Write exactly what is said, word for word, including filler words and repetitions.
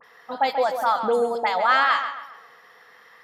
ลองไปตรวจสอบดูแต่ว่า